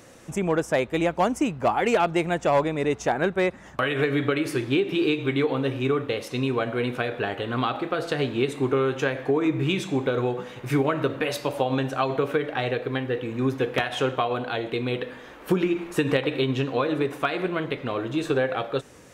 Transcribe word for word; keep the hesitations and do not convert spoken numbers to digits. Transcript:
सी motorcycle या कौन सी गाड़ी आप देखना चाहोगे मेरे चैनल पे। Alright everybody, so ये थी एक video on the hero destiny one twenty five platinum. आपके पास चाहे ये स्कूटर हो चाहे कोई भी स्कूटर हो, if you want the best performance out of it, I recommend that you use the Castrol power ultimate fully synthetic engine oil with five in one technology so that आपका